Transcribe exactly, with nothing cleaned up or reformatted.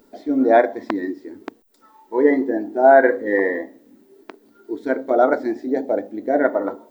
de arte y ciencia. Voy a intentar eh, usar palabras sencillas para explicarla para las